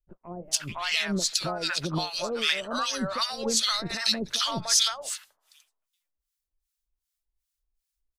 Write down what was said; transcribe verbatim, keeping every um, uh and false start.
I am, I am still in that coma I made earlier. I'm sorry I didn't call myself.